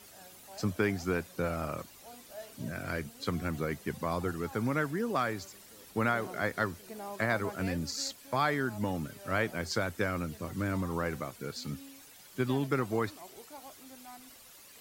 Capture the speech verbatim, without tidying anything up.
some things that uh, I sometimes I get bothered with. And when I realized, when I, I, I, I had an inspired moment, right? I sat down and thought, man, I'm going to write about this, and did a little bit of voice